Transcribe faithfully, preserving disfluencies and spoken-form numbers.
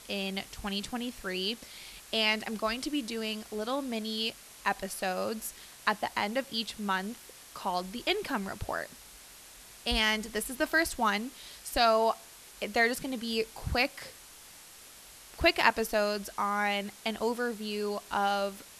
in twenty twenty-three. And I'm going to be doing little mini episodes at the end of each month called the income report. And this is the first one. So they're just going to be quick quick episodes on an overview of